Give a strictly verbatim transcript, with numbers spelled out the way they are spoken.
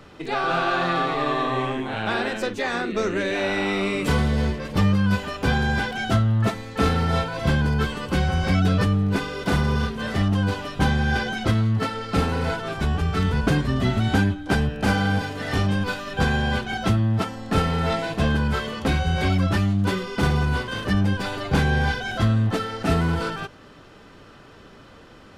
Dying, and it's a jamboree.